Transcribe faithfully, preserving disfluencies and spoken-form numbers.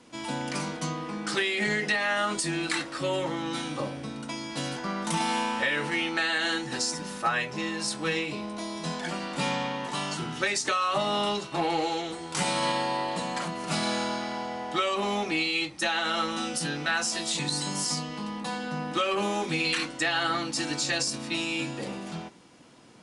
clear down to the coral bowl. Every man has to find his way to a place called home. Blow me down to Massachusetts, blow me down to the Chesapeake Bay.